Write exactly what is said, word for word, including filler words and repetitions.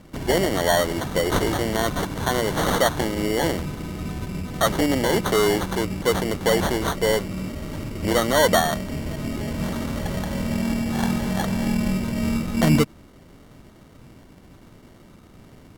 been in a lot of these places, and that's kind of sucking you in. Our human nature is to push into places that you don't know about. And